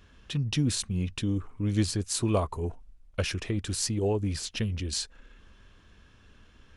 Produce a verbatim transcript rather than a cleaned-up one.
to induce me to revisit Sulaco. I should hate to see all these changes.